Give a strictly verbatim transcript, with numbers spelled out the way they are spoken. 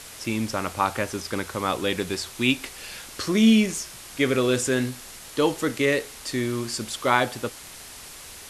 Teams on a podcast that's going to come out later this week. Please give it a listen. Don't forget to subscribe to the